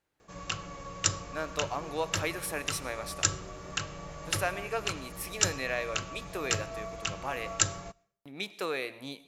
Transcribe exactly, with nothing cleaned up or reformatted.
なんと暗号は解読されてしまいました。そしてアメリカ軍に次の狙いはミッドウェーだということがバレ、ミッドウェーに